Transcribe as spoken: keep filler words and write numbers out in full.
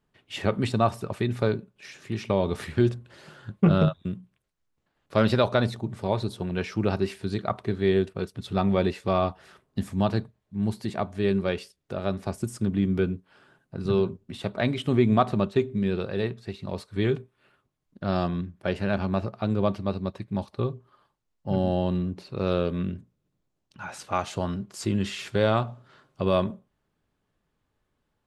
Ich habe mich danach auf jeden Fall sch- viel schlauer gefühlt. Ähm, Vor allem, ich hatte auch gar nicht die guten Voraussetzungen. In der Schule hatte ich Physik abgewählt, weil es mir zu langweilig war. Informatik musste ich abwählen, weil ich daran fast sitzen geblieben bin. Mhm. Also ich habe eigentlich nur wegen Mathematik mir Elektrotechnik ausgewählt, ähm, weil ich halt einfach Mathe angewandte Mathematik mochte. Mhm. Und ähm, ja, es war schon ziemlich schwer, aber